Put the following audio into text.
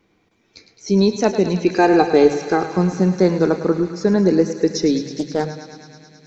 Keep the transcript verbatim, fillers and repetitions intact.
Si inizia a pianificare la pesca, consentendo la produzione delle specie ittiche.